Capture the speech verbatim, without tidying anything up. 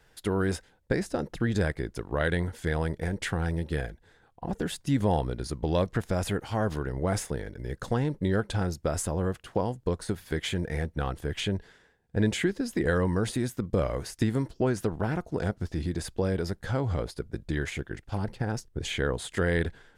Stories based on three decades of writing, failing, and trying again. Author Steve Almond is a beloved professor at Harvard and Wesleyan and the acclaimed New York Times bestseller of twelve books of fiction and nonfiction. And in Truth is the Arrow, Mercy is the Bow, Steve employs the radical empathy he displayed as a co-host of the Dear Sugars podcast with Cheryl Strayed,